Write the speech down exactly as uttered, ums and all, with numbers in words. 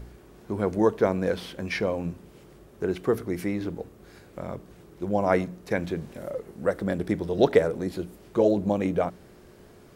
who have worked on this and shown that it's perfectly feasible. Uh, the one I tend to uh, recommend to people to look at, at least, is gold money dot com.